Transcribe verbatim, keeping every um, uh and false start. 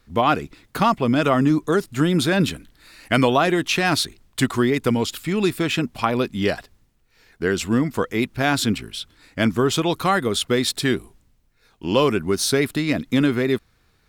body complement our new Earth Dreams engine and the lighter chassis to create the most fuel-efficient Pilot yet. There's room for eight passengers and versatile cargo space too. Loaded with safety and innovative